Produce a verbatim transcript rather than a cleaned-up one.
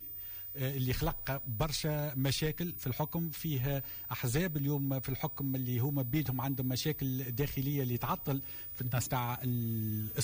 اللي خلق برشا مشاكل في الحكم. فيه احزاب اليوم في الحكم اللي هما بينهم عندهم مشاكل داخليه اللي تعطل في الناس تاع